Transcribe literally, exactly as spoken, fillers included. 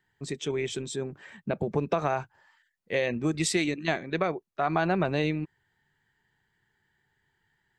situations yung napupunta ka, and would you say yun nga, 'di ba? Tama naman na yung